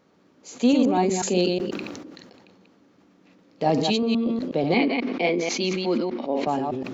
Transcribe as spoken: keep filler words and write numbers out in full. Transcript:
steamed rice cake, Daging Penyet, and seafood Hor Fun.